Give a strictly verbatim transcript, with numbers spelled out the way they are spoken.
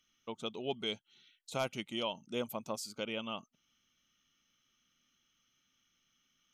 också att Åby, så här tycker jag, det är en fantastisk arena.